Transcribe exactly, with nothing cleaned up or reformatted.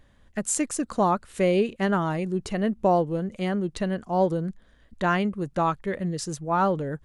At six o'clock, Fay and I, Lieutenant Baldwin and Lieutenant Alden, dined with Doctor and Missus Wilder